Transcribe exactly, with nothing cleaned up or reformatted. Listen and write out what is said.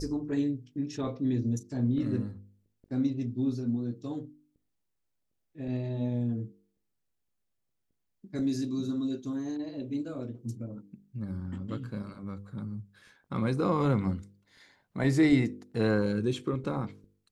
você comprar em, em shopping mesmo, essa camisa, hum. camisa e blusa, moletom, é... camisa e blusa, moletom é, é bem da hora de comprar lá. Ah, bacana, bacana. Ah, mas da hora, mano. Mas aí, é, deixa eu perguntar,